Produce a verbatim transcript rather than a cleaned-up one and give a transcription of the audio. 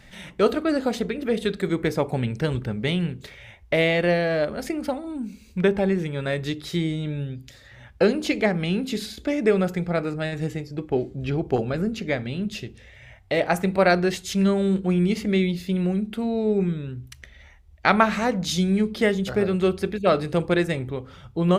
Outra coisa que eu achei bem divertido que eu vi o pessoal comentando também era, assim, só um detalhezinho, né? De que antigamente, isso se perdeu nas temporadas mais recentes do Paul, de RuPaul, mas antigamente é, as temporadas tinham um início, meio e fim muito hum, amarradinho que a gente perdeu nos outros episódios. Então, por exemplo, o